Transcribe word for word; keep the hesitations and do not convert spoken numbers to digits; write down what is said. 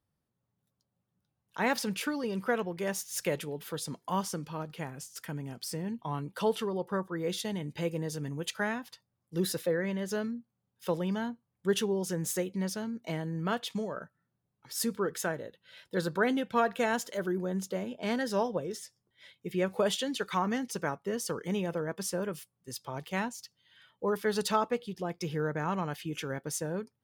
I have some truly incredible guests scheduled for some awesome podcasts coming up soon on cultural appropriation in paganism and witchcraft, Luciferianism, Thelema, rituals in Satanism, and much more. I'm super excited. There's a brand new podcast every Wednesday, and as always, if you have questions or comments about this or any other episode of this podcast, or if there's a topic you'd like to hear about on a future episode,